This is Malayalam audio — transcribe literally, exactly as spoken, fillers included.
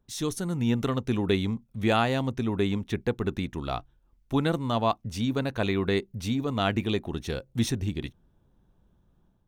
ശ്വസനനിയന്ത്രണത്തിലൂടെയും വ്യായാമത്തിലൂടെയും ചിട്ടപ്പെടുത്തിയിട്ടുള്ള പുനർനവ ജീവനകലയുടെ ജീവനാഡികളെക്കുറിച്ച് വിശദീകരി